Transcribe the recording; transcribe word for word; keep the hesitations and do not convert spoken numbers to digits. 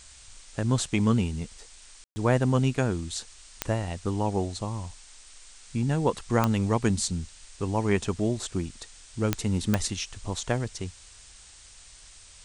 There must be money in it. Where the money goes, there the laurels are. You know what Browning Robinson, the laureate of Wall Street, wrote in his message to posterity?